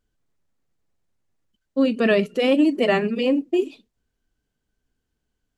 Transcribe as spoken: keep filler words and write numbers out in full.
Uy, pero este es literalmente